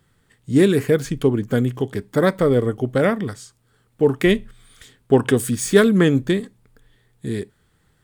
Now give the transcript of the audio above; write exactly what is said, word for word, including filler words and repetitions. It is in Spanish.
y el ejército británico que trata de recuperarlas. ¿Por qué? Porque oficialmente eh,